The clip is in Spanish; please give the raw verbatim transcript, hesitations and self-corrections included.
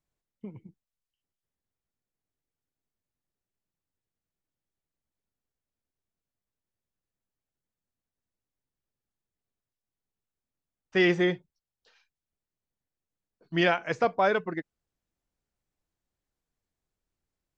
Sí, sí. Mira, está padre porque